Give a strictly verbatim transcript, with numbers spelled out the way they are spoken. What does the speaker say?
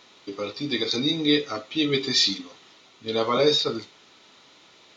Le partite casalinghe a Pieve Tesino, nella palestra del